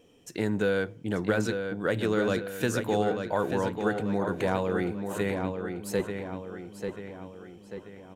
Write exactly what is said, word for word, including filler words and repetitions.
in the you know res the regular you know, like physical regular, like, art physical, world, brick and mortar like, gallery thing. Gallery, say, gallery, say, gallery, say, gallery.